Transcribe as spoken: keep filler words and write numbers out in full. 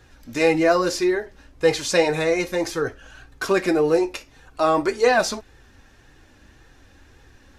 Danielle is here. Thanks for saying hey. Thanks for clicking the link. Um, but yeah, so